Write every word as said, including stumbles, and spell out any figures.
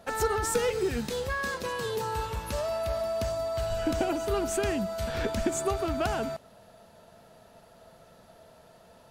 That's what I'm saying, dude. That's what I'm saying. It's not that bad.